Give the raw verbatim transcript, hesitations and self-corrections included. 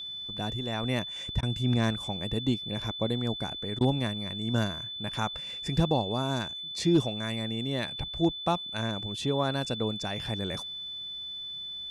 สัปดาห์ที่แล้วเนี่ยทางทีมงานของ Addict นะครับก็ได้มีโอกาสไปร่วมงานงานนี้มานะครับซึ่งถ้าบอกว่าชื่อของงานงานนี้เนี่ยถ้าพูดปั๊บอ่าผมเชื่อว่าน่าจะโดนใจใครหลายๆ